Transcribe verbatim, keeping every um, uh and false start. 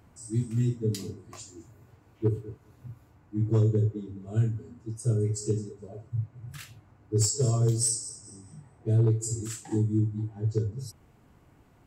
We've made them artificially different. We call that the environment. It's our extended body. The stars, the galaxies give you the atoms.